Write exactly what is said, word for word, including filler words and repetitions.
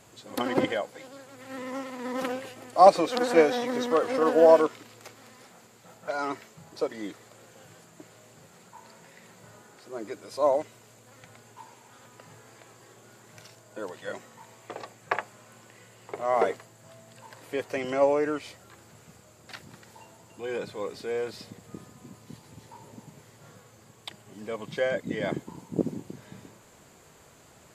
So honey, be healthy. Also, it says you can spray sugar water. Uh, it's up to you. So I can get this off. There we go. Alright, fifteen milliliters. I believe that's what it says. Double check, yeah.